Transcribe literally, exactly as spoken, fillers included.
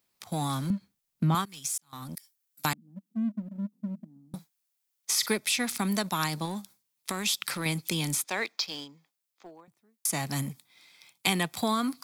poem, Mommy Song by Scripture from the Bible, First Corinthians thirteen, four through seven, and a poem